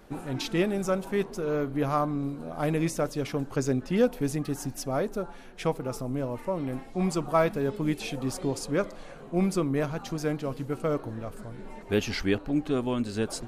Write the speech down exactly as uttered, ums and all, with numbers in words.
entstehen in Sanfit. Wir haben, eine Liste hat sich ja schon präsentiert, wir sind jetzt die zweite. Ich hoffe, dass noch mehrere folgen, denn umso breiter der politische Diskurs wird, umso mehr hat schlussendlich auch die Bevölkerung davon. Welche Schwerpunkte wollen Sie setzen?